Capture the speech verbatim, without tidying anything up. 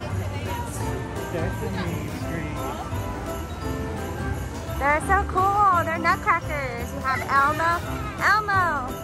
Sesame Street. They're so cool. They're nutcrackers. You have Elmo. Elmo.